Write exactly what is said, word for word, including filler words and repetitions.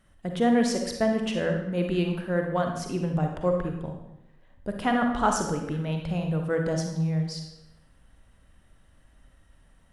A generous expenditure may be incurred once even by poor people, but cannot possibly be maintained over a dozen years.